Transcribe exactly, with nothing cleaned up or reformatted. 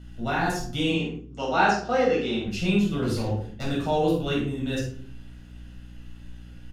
last game, the last play of the game changed the result, and the call was blatantly missed.